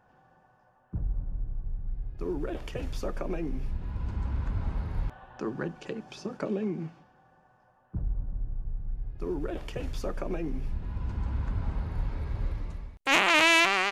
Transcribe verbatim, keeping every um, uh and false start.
The red capes are coming. The red capes are coming. The red capes are coming.